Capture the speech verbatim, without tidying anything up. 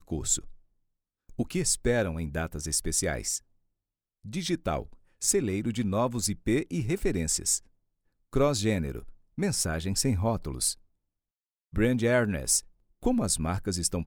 Curso. O que esperam em datas especiais? Digital, celeiro de novos I P e referências. Cross-gênero, mensagem sem rótulos. Brand awareness, como as marcas estão